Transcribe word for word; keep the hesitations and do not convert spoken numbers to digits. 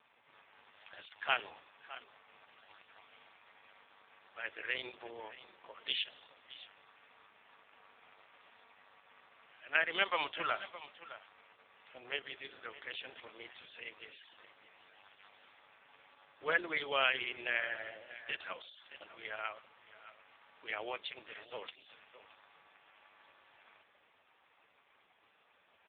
as Kano, by the Rainbow Coalition. And I remember Mutula, and maybe this is the occasion for me to say this. When we were in uh, State House, and we are, we are watching the results,